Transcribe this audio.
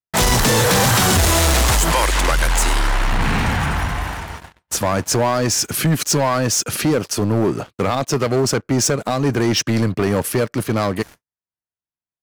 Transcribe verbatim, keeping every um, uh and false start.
Sportmagazin. zwei zu eins, fünf zu eins, vier zu null. Der H C Davos hat bisher alle drei Spiele im Playoff-Viertelfinale